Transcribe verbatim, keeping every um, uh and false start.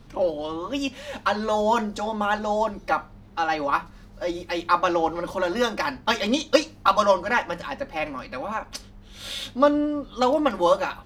โถ่อโลนโจมาโลนกับอะไรวะไอไออับาโลนมันคนละเรื่องกันเอ้ยอย่างนี้เอ้ยอับาโลนก็ได้มันจะอาจจะแพงหน่อยแต่ว่ามันเราว่ามันเวิร์กอ่ะ